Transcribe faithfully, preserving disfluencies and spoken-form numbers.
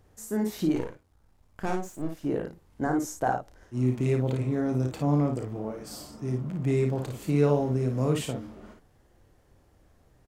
Constant fear. Constant fear. Non-stop. You'd be able to hear the tone of their voice. You'd be able to feel the emotion.